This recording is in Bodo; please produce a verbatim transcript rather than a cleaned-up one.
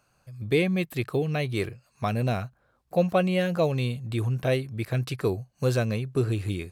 बे मेट्रिकखौ नायगिर मानोना कम्पानिया गावनि दिहुनथाइ बिखान्थिखौ मोजाङै बोहैहोयो।